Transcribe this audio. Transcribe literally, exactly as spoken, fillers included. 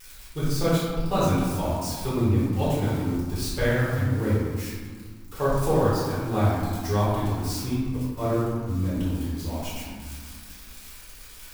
With such pleasant thoughts filling him alternately with despair and rage, Carthoris at last dropped into a sleep of utter mental exhaustion.